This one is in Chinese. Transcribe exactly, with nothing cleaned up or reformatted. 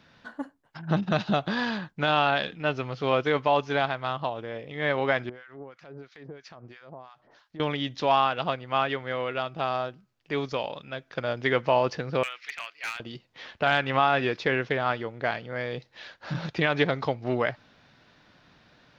那那怎么说？这个包质量还蛮好的，因为我感觉如果他是飞车抢劫的话，用力一抓，然后你妈又没有让他溜走，那可能这个包承受了不小的压力。当然，你妈也确实非常勇敢，因为听上去很恐怖哎。